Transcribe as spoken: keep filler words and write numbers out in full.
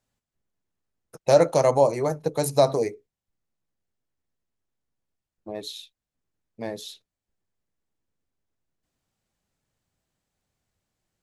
التيار الكهربائي وحدة القياس بتاعته ايه؟ ماشي. ماشي.